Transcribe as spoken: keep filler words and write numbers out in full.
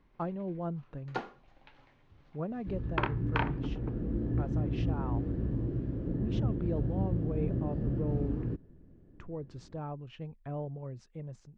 I know one thing. When I get that information, as I shall, we shall be a long way on the road towards establishing Elmore's innocence.